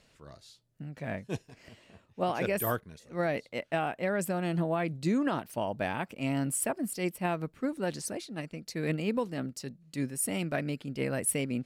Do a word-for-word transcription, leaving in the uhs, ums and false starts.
for us. Okay. Well, I guess darkness. I right. guess. Uh, Arizona and Hawaii do not fall back, and seven states have approved legislation, I think, to enable them to do the same by making daylight saving